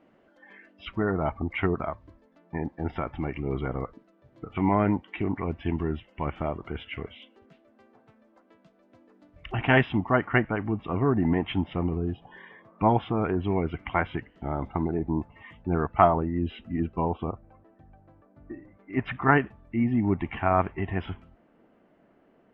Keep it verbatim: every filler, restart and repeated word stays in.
square it up and true it up and, and start to make lures out of it. But for mine, kiln-dried timber is by far the best choice. Okay, some great crankbait woods. I've already mentioned some of these. Balsa is always a classic. Um, I mean, even you know, Rapala use, use balsa. It's a great, easy wood to carve. It has a